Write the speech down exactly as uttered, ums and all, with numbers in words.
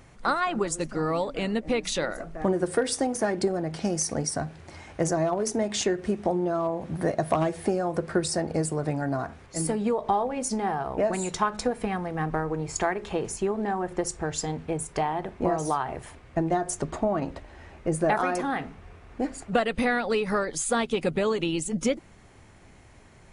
I was the girl in the picture. One of the first things I do in a case, Lisa, is I always make sure people know that if I feel the person is living or not. And so you'll always know, yes, when you talk to a family member, when you start a case, you'll know if this person is dead or yes, alive. And that's the point, is that every I, time. Yes. But apparently her psychic abilities did